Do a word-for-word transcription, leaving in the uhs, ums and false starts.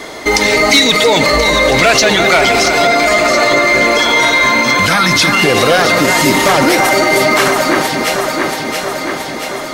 I u tom obraćanju kaže se: da li ćete vratiti pare?